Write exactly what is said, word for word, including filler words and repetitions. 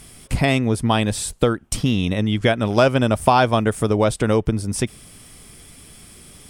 Kang was minus thirteen, and you've got an eleven and a five under for the Western Opens and six.